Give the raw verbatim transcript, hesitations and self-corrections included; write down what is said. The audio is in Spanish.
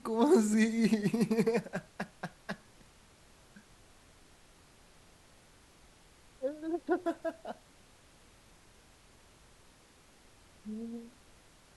¿Cómo así?